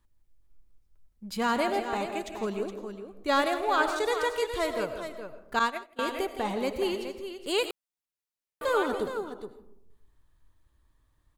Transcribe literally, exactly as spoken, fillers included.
જ્યારે મેં પેકેજ ખોલ્યું ત્યારે હું આશ્ચર્યચકિત થઈ ગયો કારણ કે તે પહેલેથી જ એક હતું.